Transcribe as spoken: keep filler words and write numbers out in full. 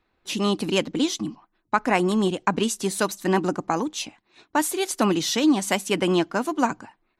Чинить вред ближнему, по крайней мере, обрести собственное благополучие посредством лишения соседа некоего блага,